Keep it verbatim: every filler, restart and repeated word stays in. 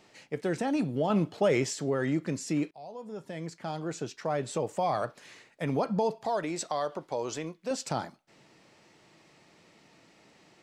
If there's any one place where you can see all of the things Congress has tried so far and what both parties are proposing this time.